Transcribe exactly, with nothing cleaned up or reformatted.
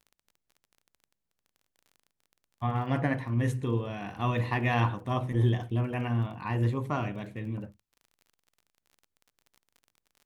انا عامة اتحمست، واول حاجة احطها في الافلام اللي انا عايز اشوفها هيبقى الفيلم ده.